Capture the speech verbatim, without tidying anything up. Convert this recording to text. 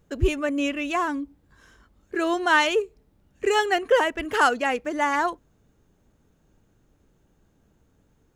สุพิมวันนี้หรือยังรู้ไหมเรื่องนั้นกลายเป็นข่าวใหญ่ไปแล้ว